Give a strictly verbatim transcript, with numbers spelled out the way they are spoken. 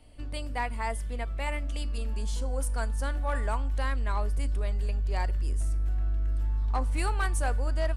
Thing that has been apparently been the show's concern for a long time now is the dwindling T R Ps. A few months ago, there